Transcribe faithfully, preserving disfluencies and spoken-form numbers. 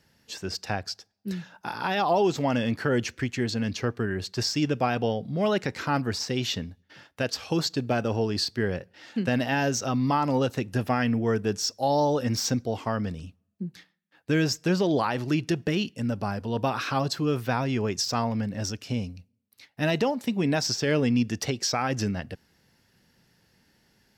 this text. Mm. I always want to encourage preachers and interpreters to see the Bible more like a conversation that's hosted by the Holy Spirit mm. than as a monolithic divine word that's all in simple harmony. Mm. There's, there's a lively debate in the Bible about how to evaluate Solomon as a king. And I don't think we necessarily need to take sides in that debate.